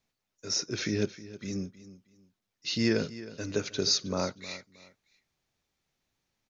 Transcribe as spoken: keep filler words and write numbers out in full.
as if he had been here and left his mark.